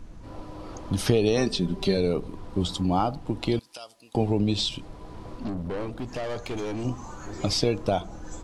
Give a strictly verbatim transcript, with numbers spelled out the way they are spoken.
diferente do que era acostumado, porque ele estava com compromisso no banco e estava querendo acertar.